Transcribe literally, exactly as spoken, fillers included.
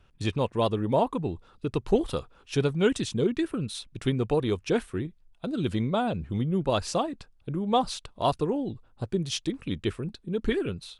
Is it not rather remarkable that the porter should have noticed no difference between the body of Geoffrey and the living man whom he knew by sight, and who must, after all, have been distinctly different in appearance?